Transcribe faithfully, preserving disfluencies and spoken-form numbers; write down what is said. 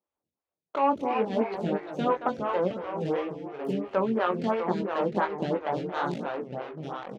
歌仔喺長洲北角後門見到有雞蛋仔仔仔頂賣